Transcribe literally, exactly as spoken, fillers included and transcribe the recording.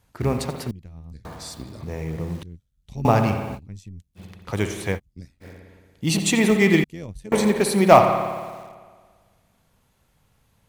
그런 차트입니다. 네, 그렇습니다. 네, 여러분들 더 많이 관심 가져주세요. 네. 이십칠 위 소개해드릴게요. 새로 진입했습니다.